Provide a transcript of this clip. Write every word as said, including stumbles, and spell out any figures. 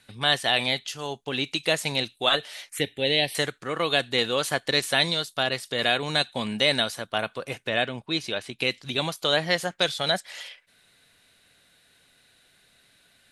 Es más, han hecho políticas en el cual se puede hacer prórrogas de dos a tres años para esperar una condena, o sea, para po- esperar un juicio. Así que, digamos, todas esas personas